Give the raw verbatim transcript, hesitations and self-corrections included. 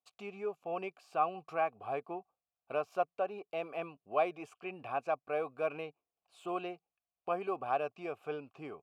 Stereophonic soundtrack भएको र सत्तरी एमएम वाइड स्क्रिन ढाँचा प्रयोग गर्ने सोले पहिलो भारतीय फिल्म थियो।